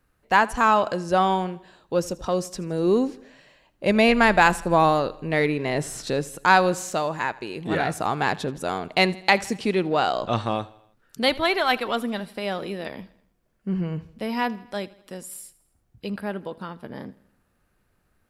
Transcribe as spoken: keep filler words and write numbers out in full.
That's how a zone was supposed to move. It made my basketball nerdiness just, I was so happy when yeah. I saw matchup zone and executed well. Uh-huh. They played it like it wasn't going to fail either. Mm-hmm. They had like this incredible confidence.